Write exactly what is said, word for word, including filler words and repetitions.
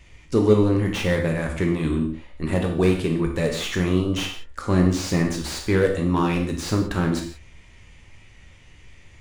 a little in her chair that afternoon and had awakened with that strange, cleansed sense of spirit and mind that sometimes